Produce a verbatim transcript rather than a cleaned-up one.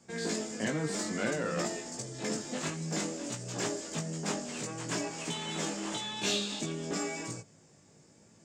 And a snare.